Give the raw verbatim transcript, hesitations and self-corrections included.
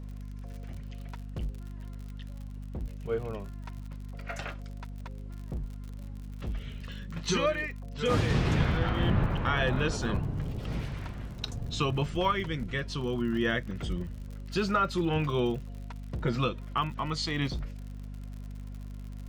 Wait, hold on. Jordan, Jordan. Alright, listen. So before I even get to what we're reacting to, just not too long ago, cause look, I'm I'm gonna say this.